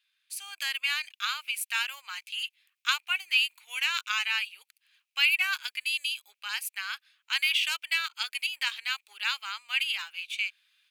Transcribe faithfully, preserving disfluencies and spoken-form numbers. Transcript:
સો દરમિયાન આ વિસ્તારોમાંથી આપણને ઘોડા આરાયુક્ત પૈડા અગ્નિની ઉપાસના અને શબના અગ્નિદાહના પુરાવા મળી આવે છે.